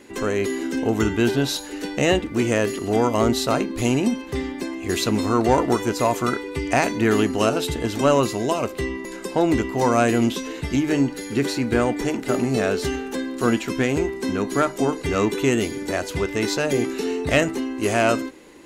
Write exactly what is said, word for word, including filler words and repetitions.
pray over the business. And we had Laura on site painting. Here's some of her artwork that's offered at Dearly Blessed, as well as a lot of home decor items. Even Dixie Belle Paint Company has furniture painting, no prep work, no kidding. That's what they say. And you have